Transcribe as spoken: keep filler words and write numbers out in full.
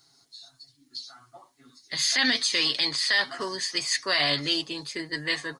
A cemetery encircles the square leading to the river